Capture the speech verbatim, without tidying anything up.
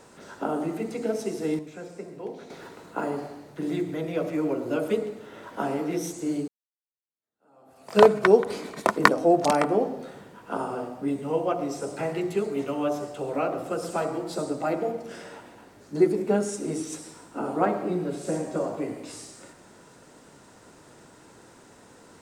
Uh, Leviticus is an interesting book. I believe many of you will love it. Uh, it is the third book in the whole Bible. Uh, we know what is the Pentateuch. We know what's the Torah, the first five books of the Bible. Leviticus is uh, right in the center of it.